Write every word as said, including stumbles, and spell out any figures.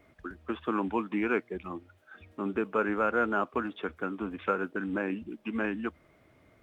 Questo non vuol dire che non, non debba arrivare a Napoli cercando di fare del meglio, di meglio